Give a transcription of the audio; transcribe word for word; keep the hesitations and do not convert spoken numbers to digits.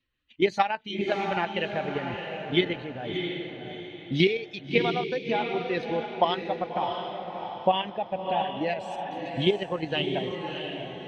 ये सारा तीन का भी बना के रखा भैया ने। ये देखिएगा, ये इक्के वाला होता है, क्या बोलते हैं इसको, पान का पत्ता, पान का पत्ता। यस, ये देखो डिजाइन का।